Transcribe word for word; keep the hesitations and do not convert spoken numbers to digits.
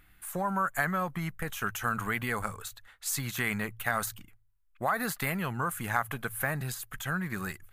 Former M L B pitcher turned radio host, C J Nitkowski. Why does Daniel Murphy have to defend his paternity leave?